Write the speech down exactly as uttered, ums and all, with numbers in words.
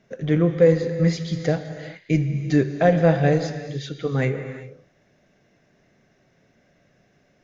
de López Mezquita et de Álvarez de Sotomayor.